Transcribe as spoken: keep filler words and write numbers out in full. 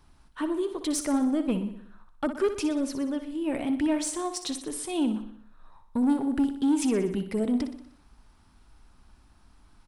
I believe we'll just go on living a good deal as we live here and be ourselves just the same. Only it will be easier to be good and to